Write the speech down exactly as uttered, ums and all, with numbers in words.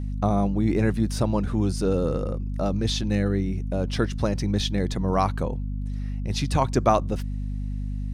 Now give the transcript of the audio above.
Um, we interviewed someone who was a, a missionary, a church planting missionary to Morocco. And she talked about the